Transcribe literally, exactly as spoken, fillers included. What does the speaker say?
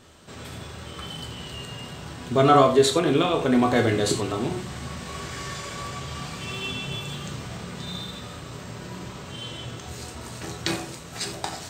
Burner of చేసుకొని ఇందులో ఒక నిమ్మకాయ పిండేసుకుందాము.